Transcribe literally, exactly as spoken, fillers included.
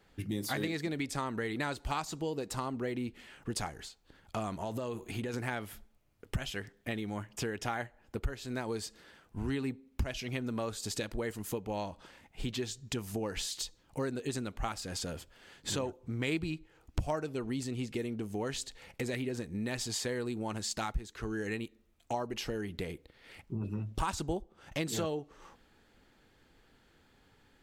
Being I think it's going to be Tom Brady. Now, it's possible that Tom Brady retires, um, although he doesn't have pressure anymore to retire. The person that was really pressuring him the most to step away from football, he just divorced or in the, is in the process of. So yeah. maybe part of the reason he's getting divorced is that he doesn't necessarily want to stop his career at any arbitrary date. Mm-hmm. Possible. And yeah. so